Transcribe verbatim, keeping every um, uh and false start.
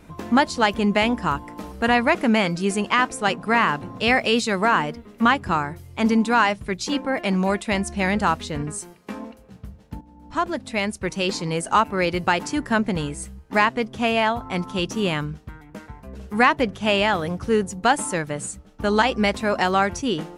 much like in Bangkok, but I recommend using apps like Grab, AirAsia Ride, MyCar, and InDrive for cheaper and more transparent options. Public transportation is operated by two companies, Rapid K L and K T M. Rapid K L includes bus service, the light metro L R T,